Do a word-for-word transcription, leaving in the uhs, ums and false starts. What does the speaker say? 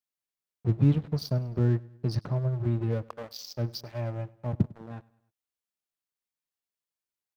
The beautiful sunbird is a common breeder across sub-Saharan tropical lands.